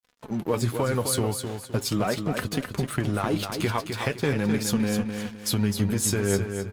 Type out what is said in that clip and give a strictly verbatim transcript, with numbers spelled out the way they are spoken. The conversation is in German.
was ich vorher noch so als leichten Kritikpunkt vielleicht gehabt hätte, nämlich so eine, so eine gewisse